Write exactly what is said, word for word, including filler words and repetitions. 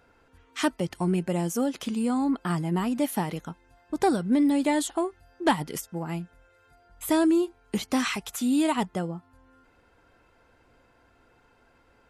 حبة أوميبرازول كل يوم على معدة فارغة، وطلب منه يراجعه بعد أسبوعين. سامي ارتاح كتير على الدواء.